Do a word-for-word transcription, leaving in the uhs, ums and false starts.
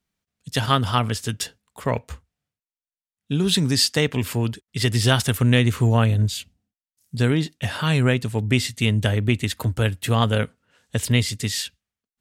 It's a hand-harvested crop. Losing this staple food is a disaster for native Hawaiians. There is a high rate of obesity and diabetes compared to other ethnicities.